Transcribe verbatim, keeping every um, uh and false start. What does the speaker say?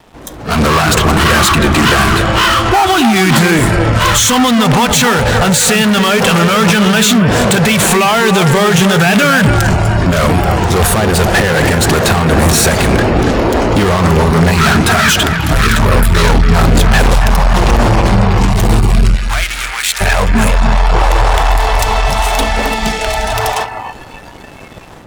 I'm the last one who'd ask you to do that. What will you do? Summon the butcher and send them out on an urgent mission to deflower the Virgin of Eddard? No, we'll fight as a pair against Latondon in second. Your honor will remain untouched by the twelve-year-old nun's pedal. Why do you wish to help me?